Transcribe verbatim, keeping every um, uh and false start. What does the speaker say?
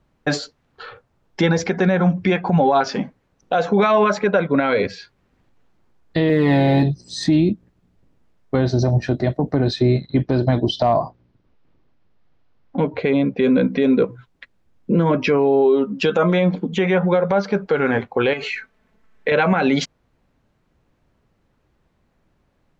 Es, tienes que tener un pie como base. ¿Has jugado básquet alguna vez? Eh, sí, pues hace mucho tiempo, pero sí, y pues me gustaba. Ok, entiendo, entiendo. No, yo, yo también llegué a jugar básquet, pero en el colegio. Era malísimo.